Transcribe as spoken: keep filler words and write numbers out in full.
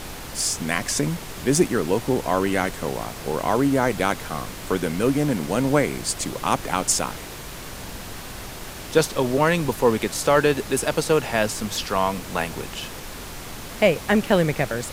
Snacksing? Visit your local R E I co-op or R E I dot com for the million and one ways to opt outside. Just a warning before we get started, this episode has some strong language. Hey, I'm Kelly McEvers,